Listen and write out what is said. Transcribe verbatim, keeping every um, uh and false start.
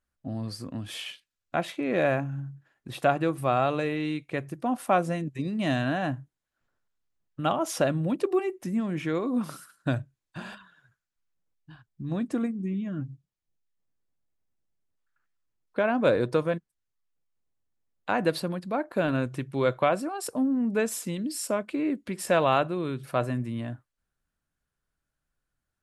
Uns, uns... Acho que é. Stardew Valley, que é tipo uma fazendinha, né? Nossa, é muito bonitinho o jogo. Muito lindinho. Caramba, eu tô vendo. Ah, deve ser muito bacana. Tipo, é quase um, um The Sims, só que pixelado, fazendinha.